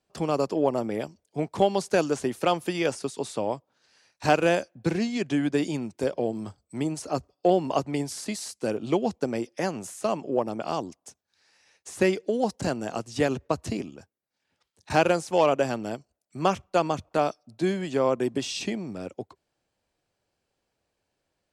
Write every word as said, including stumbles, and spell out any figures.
hon hade att ordna med. Hon kom och ställde sig framför Jesus och sa: Herre, bryr du dig inte om, min, att, om att min syster låter mig ensam ordna med allt? Säg åt henne att hjälpa till. Herren svarade henne: Marta, Marta, du gör dig bekymmer och